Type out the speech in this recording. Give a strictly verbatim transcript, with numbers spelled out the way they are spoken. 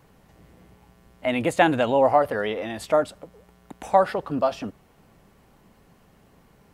And it gets down to that lower hearth area, and it starts partial combustion.